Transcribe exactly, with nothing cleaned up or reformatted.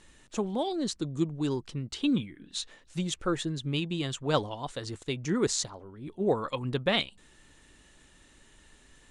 So long as the goodwill continues, these persons may be as well off as if they drew a salary or owned a bank.